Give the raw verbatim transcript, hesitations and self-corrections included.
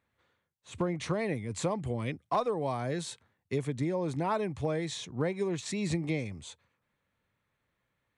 spring training at some point. Otherwise, if a deal is not in place, regular season games.